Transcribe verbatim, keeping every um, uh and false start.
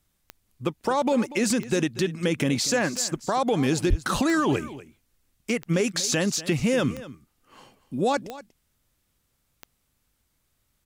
The problem isn't that it didn't make any sense. The problem is that clearly it makes sense to him. What